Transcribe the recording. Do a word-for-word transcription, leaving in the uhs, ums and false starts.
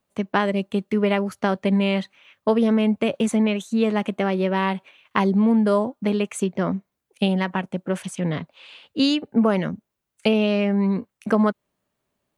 de padre que te hubiera gustado tener. Obviamente esa energía es la que te va a llevar al mundo del éxito en la parte profesional. Y bueno, eh, como